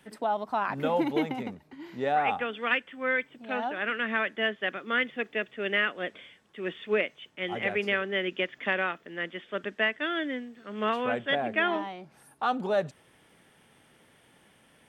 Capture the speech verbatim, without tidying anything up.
twelve o'clock. No blinking. Yeah. It goes right to where it's supposed yep. to. I don't know how it does that, but mine's hooked up to an outlet, to a switch, and every now and then it gets cut off, and I just flip it back on, and I'm all right set back. to go. Nice. I'm glad.